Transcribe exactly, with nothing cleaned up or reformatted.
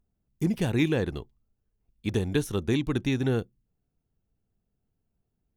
എനിക്കറിയില്ലായിരുന്നു, ഇത് എന്റെ ശ്രദ്ധയിൽപ്പെടുത്തിയതിന് .